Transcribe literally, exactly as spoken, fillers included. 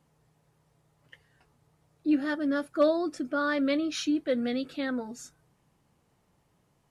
You have enough gold to buy many sheep and many camels.